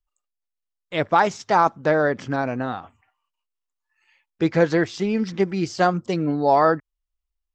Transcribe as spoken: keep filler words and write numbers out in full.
if I stop there, it's not enough. Because there seems to be something large